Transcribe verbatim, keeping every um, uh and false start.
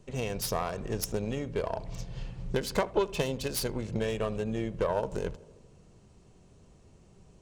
right-hand side is the new bill. There's a couple of changes that we've made on the new bill. The